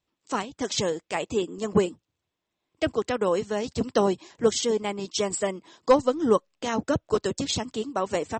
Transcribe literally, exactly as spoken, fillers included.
phải thực sự cải thiện nhân quyền. Trong cuộc trao đổi với chúng tôi, luật sư Nancy Jensen, cố vấn luật cao cấp của Tổ chức Sáng kiến Bảo vệ Pháp